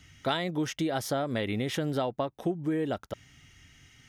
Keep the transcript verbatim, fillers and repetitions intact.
कांय गोश्टी आसा मॅरिनेशन जावपाक खूब वेळ लागता.